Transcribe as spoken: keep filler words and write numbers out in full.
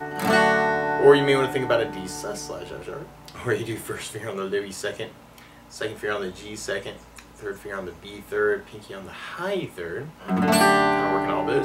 Or you may want to think about a D sus slash F sharp. Or you do first finger on the W second, second finger on the G second, third finger on the B third, pinky on the high third. Kind of working all those.